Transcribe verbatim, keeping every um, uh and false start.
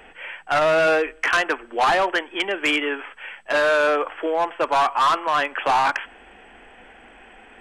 uh, kind of wild and innovative uh, forms of our online clocks